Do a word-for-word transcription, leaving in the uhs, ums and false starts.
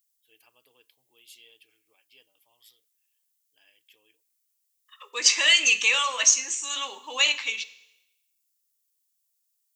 所以他们都会通过一些就是软件的方式来交友。我觉得你给了我新思路，我也可以。